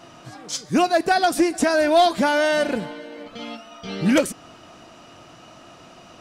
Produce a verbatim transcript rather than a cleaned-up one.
¿Dónde están los hinchas de Boca? A ver. Los